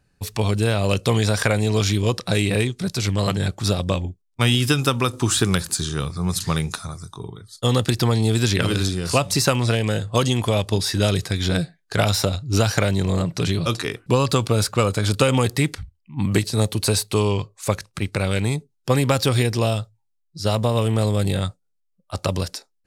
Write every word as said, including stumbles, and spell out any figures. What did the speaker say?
v pohode, ale to mi zachránilo život aj jej, pretože mala nejakú zábavu. A jí ten tablet pouštět nechci, že jo? To je moc malinká na takovou věc. Ona pritom ani nevydrží. nevydrží Chlapci samozrejme hodinku a pol si dali, takže krása, zachránilo nám to život. Okay. Bolo to úplne skvelé, takže to je môj tip, byť na tú cestu fakt pripravený. Plný baťoh jedla, zábava vymaľovania a tablet.